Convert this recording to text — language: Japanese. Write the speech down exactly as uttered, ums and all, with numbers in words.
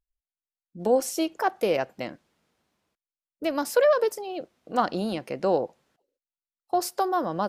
母子家庭やってん。で、まあそれは別にまあいいんやけど、ホストママま